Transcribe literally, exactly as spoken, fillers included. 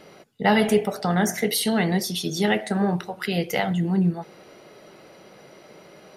L'arrêté portant l'inscription est notifié directement au propriétaire du monument.